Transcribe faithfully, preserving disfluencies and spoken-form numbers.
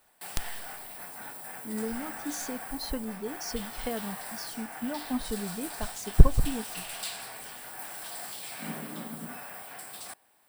Le non tissé consolidé se diffère d'un tissu non consolidé par ses propriétés.